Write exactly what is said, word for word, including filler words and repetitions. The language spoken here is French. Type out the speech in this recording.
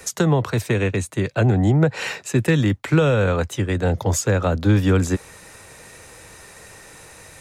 Tristement préféré rester anonyme, c'était les pleurs tirés d'un concert à deux viols et